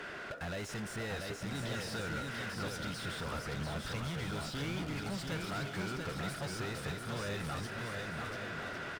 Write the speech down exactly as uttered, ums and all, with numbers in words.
À la S N C F, il est bien seul. Lorsqu'il se sera pleinement imprégné du dossier, il constatera que, comme les Français fêtent Noël, mardi Noël,